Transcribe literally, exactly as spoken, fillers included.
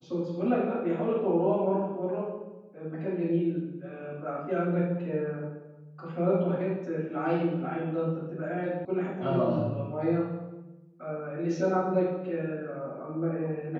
بس بس بقول لك لا، بيحاولوا يطوروها مره في مره. آه، مكان جميل. آه، بقى في عندك آه، كافيهات وحاجات في العايم. العايم ده انت بتبقى قاعد كل حته منه اه. ميه. آه، اللسان عندك. آه، على الم- آه،